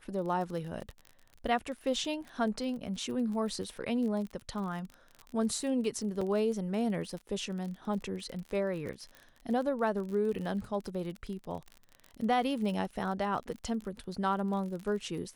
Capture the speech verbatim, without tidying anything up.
for their livelihood. But after fishing, hunting, and shoeing horses for any length of time, one soon gets into the ways and manners of fishermen, hunters, and farriers, and other rather rude and uncultivated people. And that evening I found out that temperance was not among the virtues